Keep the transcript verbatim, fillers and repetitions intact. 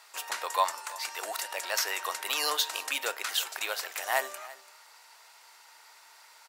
punto com. Si te gusta esta clase de contenidos, invito a que te suscribas al canal